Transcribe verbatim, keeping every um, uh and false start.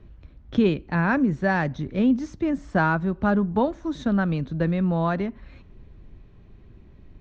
Que a amizade é indispensável para o bom funcionamento da memória